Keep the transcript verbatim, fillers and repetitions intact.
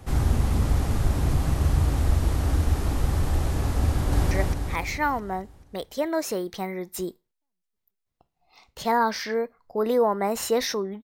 还是让我们每天都写一篇日记。田老师鼓励我们写属于